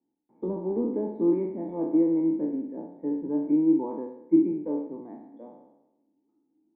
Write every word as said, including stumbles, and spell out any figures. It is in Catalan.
La voluta solia ser relativament petita, sense definir vores, típic del seu mestre.